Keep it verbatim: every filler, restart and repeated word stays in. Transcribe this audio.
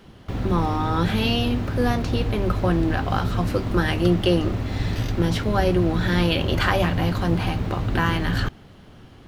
หมอให้เพื่อนที่เป็นคนแบบว่าเขาฝึกมาเก่งๆมาช่วยดูให้อะไรอย่างนี้ถ้าอยากได้คอนแทคบอกได้นะคะ